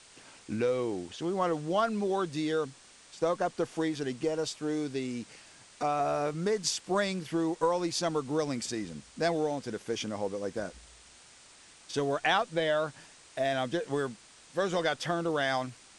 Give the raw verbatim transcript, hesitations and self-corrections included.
low. So we wanted one more deer, stoke up the freezer to get us through the uh, mid-spring through early summer grilling season. Then we're on to the fishing a whole bit like that. So we're out there, and I'm just, we're first of all got turned around.